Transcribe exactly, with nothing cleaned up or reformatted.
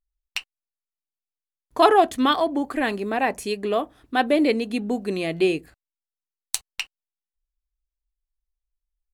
Korot ma obuk rangi maratiglo ma bende nigi bugni adek.